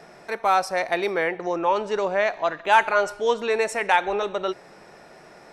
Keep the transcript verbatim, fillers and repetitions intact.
हमारे पास है एलिमेंट वो नॉन जीरो है और क्या ट्रांसपोज लेने से डायगोनल बदल